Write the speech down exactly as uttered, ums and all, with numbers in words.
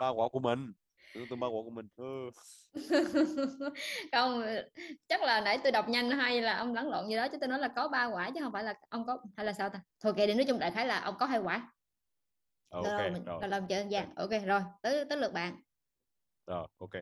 ba quả của mình. Tưởng tượng ba quả của mình. Ừ. Không, chắc là nãy tôi đọc nhanh hay là ông lẫn lộn gì đó, chứ tôi nói là có ba quả chứ không phải là ông có, hay là sao ta? Thôi kệ đi, nói chung đại khái là ông có hai quả. Ok, rồi, mình, rồi. Làm chơi gian. Ok rồi, tới tới lượt bạn. Rồi, ok.